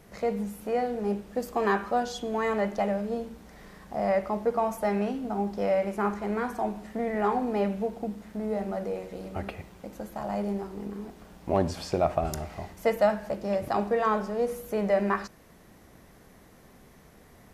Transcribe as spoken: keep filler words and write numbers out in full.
très difficile, mais plus qu'on approche, moins on a de calories euh, qu'on peut consommer. Donc, euh, les entraînements sont plus longs, mais beaucoup plus euh, modérés. OK. Fait que ça, ça l'aide énormément. Ouais. Moins difficile à faire, dans le fond. C'est ça. Fait que, on peut l'endurer si c'est de marcher.